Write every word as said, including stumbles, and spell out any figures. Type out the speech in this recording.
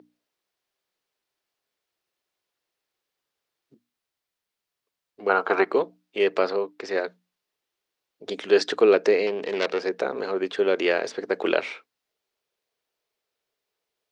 Bueno, qué rico. Y de paso que sea que incluyas chocolate en en la receta, mejor dicho, lo haría espectacular.